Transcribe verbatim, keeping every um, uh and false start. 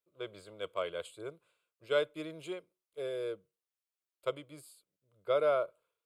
ve bizimle paylaştığın. Mücahit Birinci, e, tabii biz Gara